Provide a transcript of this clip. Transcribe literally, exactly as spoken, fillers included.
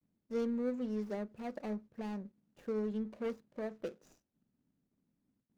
The move is a part of plan to increase profits.